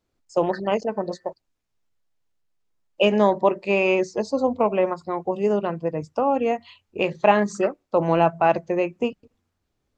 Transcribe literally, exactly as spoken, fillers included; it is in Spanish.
Somos una isla con dos países. Eh, no, porque es- esos son problemas que han ocurrido durante la historia. Eh, Francia tomó la parte de Haití